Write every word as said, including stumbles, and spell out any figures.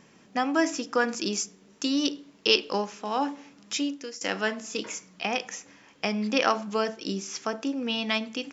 number sequence is T eight O four three two seven six X and date of birth is fourteen May nineteen